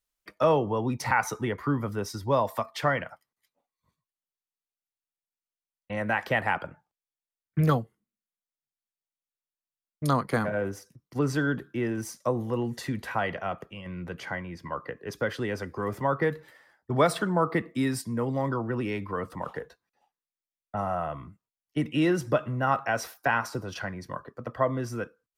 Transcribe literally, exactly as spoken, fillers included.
oh, well, we tacitly approve of this as well. Fuck China. And that can't happen. No. No, it can't. Because Blizzard is a little too tied up in the Chinese market, especially as a growth market. The Western market is no longer really a growth market. Um, it is, but not as fast as the Chinese market. But the problem is that